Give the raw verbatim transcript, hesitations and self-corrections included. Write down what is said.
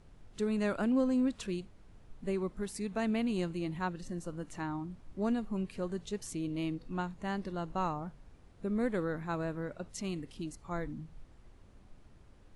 During their unwilling retreat, they were pursued by many of the inhabitants of the town, one of whom killed a gypsy named Martin de la Barre. The murderer, however, obtained the king's pardon.